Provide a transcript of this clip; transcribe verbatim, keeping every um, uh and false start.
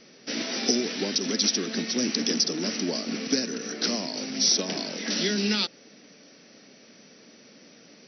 Or want to register a complaint against a loved one? Better call Solve. You're not.